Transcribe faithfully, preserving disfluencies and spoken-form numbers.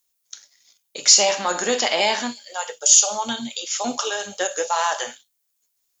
Ik seach mei grutte eagen nei de persoanen yn fonkelende gewaden.